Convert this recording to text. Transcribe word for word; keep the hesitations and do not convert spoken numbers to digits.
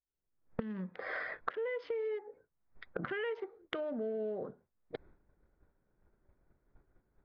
음, 클래식, 클래식도 뭐,